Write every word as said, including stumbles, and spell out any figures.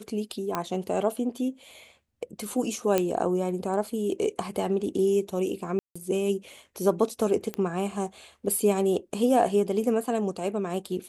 ليكِ عشان تعرفي أنتِ تفوقي شوية، أو يعني تعرفي أ هتعملي إيه، طريقِك عامل إزاي، تضبّطي طريقتِك معاها، بس يعني هي هي دليلة مثلًا مُتعبة معاكِ،